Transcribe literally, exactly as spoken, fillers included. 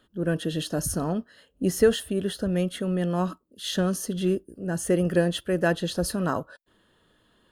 durante a gestação, e seus filhos também tinham menor chance de nascerem grandes para a idade gestacional.